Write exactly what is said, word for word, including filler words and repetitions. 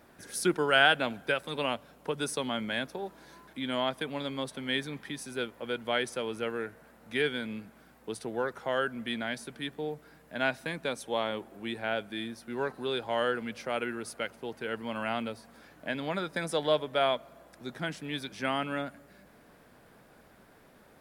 It's super rad, and I'm definitely going to put this on my mantle. You know, I think one of the most amazing pieces of, of advice I was ever given was to work hard and be nice to people. And I think that's why we have these. We work really hard and we try to be respectful to everyone around us. And one of the things I love about the country music genre